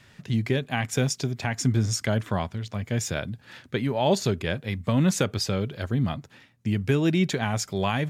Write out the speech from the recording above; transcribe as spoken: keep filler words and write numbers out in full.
You get access to the Tax and Business Guide for Authors, like I said, but you also get a bonus episode every month, the ability to ask live